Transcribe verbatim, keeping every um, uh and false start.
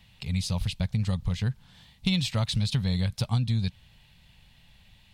any self-respecting drug pusher, he instructs Mister Vega to undo the